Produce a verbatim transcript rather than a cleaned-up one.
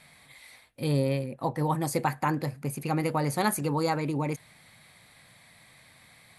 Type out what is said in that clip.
eh, o que vos no sepas tanto específicamente cuáles son, así que voy a averiguar eso.